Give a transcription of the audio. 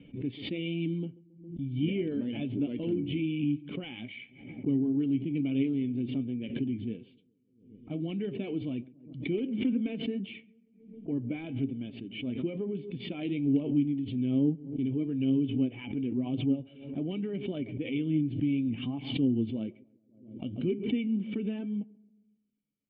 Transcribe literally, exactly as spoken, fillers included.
the same year as the O G Crash, where we're really thinking about aliens as something that could exist. I wonder if that was like good for the message or bad for the message. Like whoever was deciding what we needed to know, you know, whoever knows what happened at Roswell, I wonder if like the aliens being hostile was like a good thing for them